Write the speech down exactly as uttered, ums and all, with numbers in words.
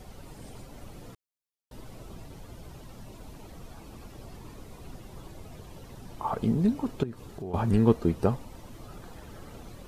아, 있는 것도 있고 아닌 것도 있다?